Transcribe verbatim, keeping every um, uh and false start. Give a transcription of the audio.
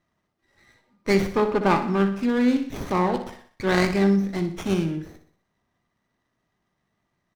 They spoke about Mercury, salt, dragons, and kings.